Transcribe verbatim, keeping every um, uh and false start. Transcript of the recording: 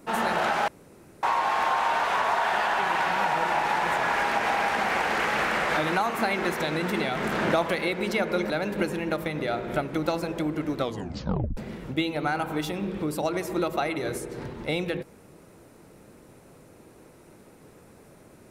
A renowned scientist and engineer, Doctor A P J Abdul Kalam, eleventh President of India from two thousand two to two thousand. Being a man of vision who is always full of ideas, aimed at